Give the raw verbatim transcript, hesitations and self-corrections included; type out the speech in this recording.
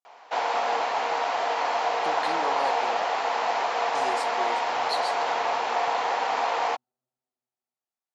Pequeño gallo. Y después no sé si